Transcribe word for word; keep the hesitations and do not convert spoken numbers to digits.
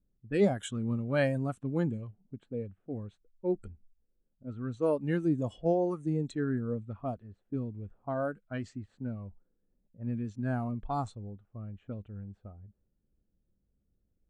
They actually went away and left the window, which they had forced, open. As a result, nearly the whole of the interior of the hut is filled with hard, icy snow, and it is now impossible to find shelter inside.